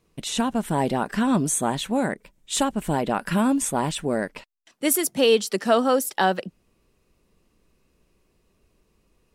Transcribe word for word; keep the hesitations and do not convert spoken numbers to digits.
Shopify.com slash work. Shopify.com slash work. This is Paige, the co-host of